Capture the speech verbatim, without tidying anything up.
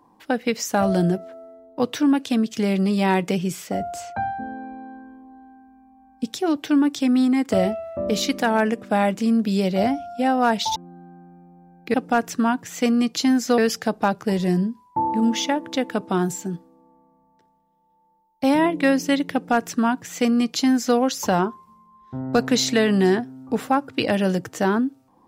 hafif sallanıp oturma kemiklerini yerde hisset. İki oturma kemiğine de eşit ağırlık verdiğin bir yere yavaşça kapatmak senin için zor. Göz kapakların yumuşakça kapansın. Eğer gözleri kapatmak senin için zorsa, bakışlarını ufak bir aralıktan